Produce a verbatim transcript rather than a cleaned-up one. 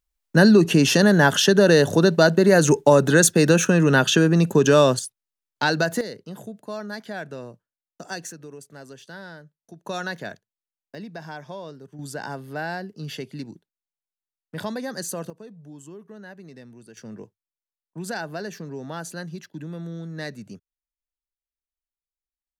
نه لوکیشن نقشه داره، خودت باید بری از رو آدرس پیداش کنی، رو نقشه ببینی کجاست. البته این خوب کار نکرده، تا عکس درست نذاشتن خوب کار نکرد، ولی به هر حال روز اول این شکلی بود. میخوام بگم استارتاپ های بزرگ رو نبینید امروزشون رو. روز اولشون رو ما اصلا هیچ کدوممون ندیدیم.